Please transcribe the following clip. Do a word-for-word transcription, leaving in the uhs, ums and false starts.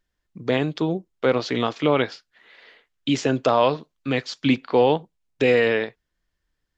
Ventu, pero sin las flores. Y sentados me explicó de